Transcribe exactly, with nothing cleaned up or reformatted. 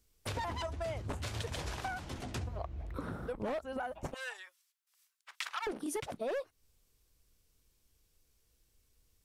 Help me! The box is at two. Oh, he's a pig?